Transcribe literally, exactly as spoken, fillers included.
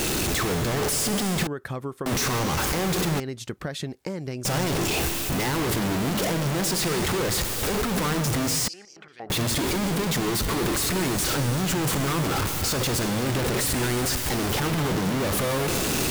to adults seeking to recover from trauma and to manage depression and anxiety. Now, with a unique and necessary twist, it provides these same interventions to individuals who have experienced unusual phenomena, such as a near-death experience, an encounter with a U F O,